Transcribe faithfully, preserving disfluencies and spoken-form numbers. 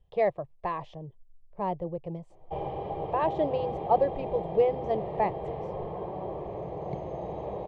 care for fashion, cried the Wickamus. Fashion means other people's whims and fancies.